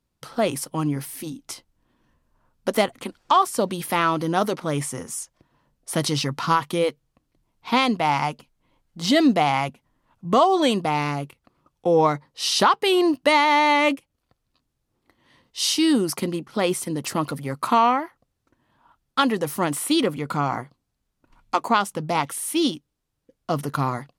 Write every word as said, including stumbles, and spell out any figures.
place on your feet, but that can also be found in other places, such as your pocket, handbag, gym bag, bowling bag, or shopping bag. Shoes can be placed in the trunk of your car, under the front seat of your car, across the back seat of the car,